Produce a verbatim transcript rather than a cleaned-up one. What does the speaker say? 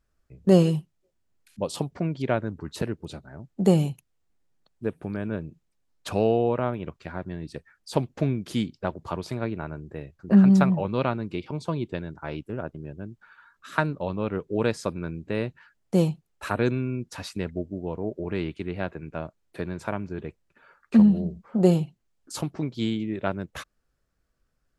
음, 네, 뭐 선풍기라는 물체를 보잖아요. 네, 근데 보면은 저랑 이렇게 하면 이제 선풍기라고 바로 생각이 나는데, 근데 한창 음, 언어라는 게 형성이 되는 아이들 아니면은 한 언어를 오래 썼는데 네, 다른 자신의 모국어로 오래 얘기를 해야 된다 되는 사람들의 경우 음, 네, 선풍기라는